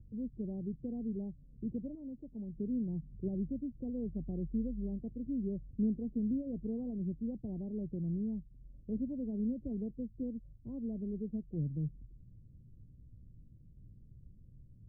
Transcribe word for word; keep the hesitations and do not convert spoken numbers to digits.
búsqueda Víctor Ávila y que permanece como interina la vicefiscal de desaparecidos Blanca Trujillo, mientras se envía y aprueba la iniciativa para darle autonomía. El jefe de gabinete, Alberto Esquer, habla de los desacuerdos.